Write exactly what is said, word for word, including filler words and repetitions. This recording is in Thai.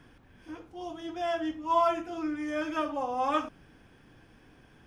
ผมมีแม่มีพ่อที่ต้องเลี้ยงอะบอส